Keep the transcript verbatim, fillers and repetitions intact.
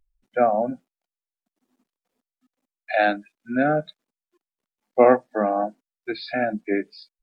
down and not far from the sandpits.